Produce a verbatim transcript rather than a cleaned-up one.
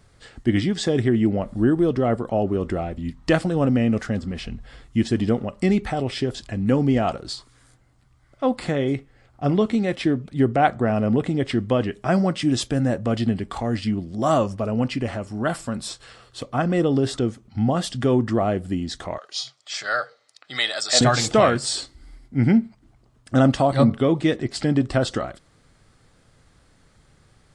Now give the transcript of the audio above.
Because you've said here you want rear-wheel drive or all-wheel drive. You definitely want a manual transmission. You've said you don't want any paddle shifts and no Miatas. Okay, I'm looking at your, your background. I'm looking at your budget. I want you to spend that budget into cars you love, but I want you to have reference. So I made a list of must-go drive these cars. Sure. You mean as a and starting it starts, place? Mm-hmm. And I'm talking yep. go get extended test drive.